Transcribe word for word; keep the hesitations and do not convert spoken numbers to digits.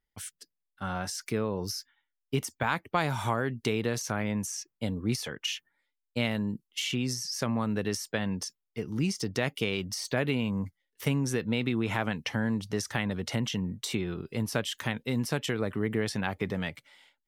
uh, skills, it's backed by hard data science and research. And she's someone that has spent at least a decade studying things that maybe we haven't turned this kind of attention to in such kind in such a like rigorous and academic